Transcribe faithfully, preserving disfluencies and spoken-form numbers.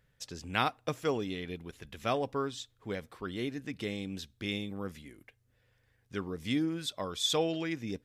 is not affiliated with the developers who have created the games being reviewed. The reviews are solely the